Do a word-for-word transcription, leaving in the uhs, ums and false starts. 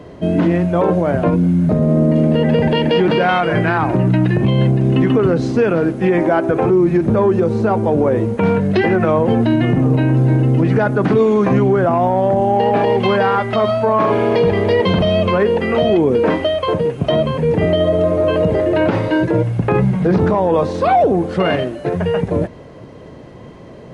You're nowhere. You're down and out. You could have sit if you ain't got the blues. You throw yourself away. You know. When you got the blues, you went all where I come from, straight from the woods. It's called a soul train.